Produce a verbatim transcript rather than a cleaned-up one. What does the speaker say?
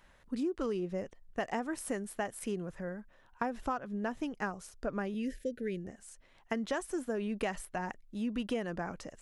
Would you believe it, that ever since that scene with her, I've thought of nothing else but my youthful greenness, and just as though you guessed that, you begin about it.